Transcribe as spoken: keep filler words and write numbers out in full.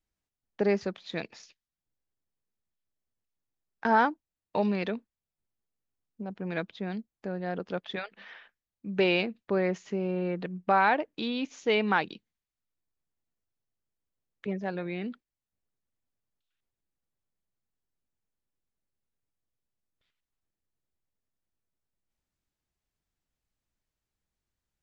Tres opciones. A, Homero, la primera opción. Te voy a dar otra opción. B, puede ser Bar y C, Maggie. Piénsalo bien.